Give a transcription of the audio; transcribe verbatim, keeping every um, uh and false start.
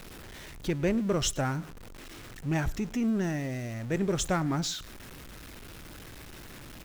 και μπαίνει μπροστά με αυτή την... Ε, μπαίνει μπροστά μας